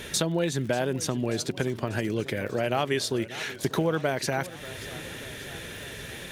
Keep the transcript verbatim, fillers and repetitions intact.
Some ways and bad in some ways, depending upon how you look at it, right? Obviously, the quarterbacks after